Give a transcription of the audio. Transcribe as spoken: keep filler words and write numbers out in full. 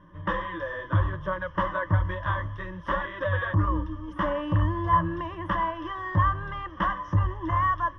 Now you trying to prove like I be acting shady. You say you love me, say you love me, but you never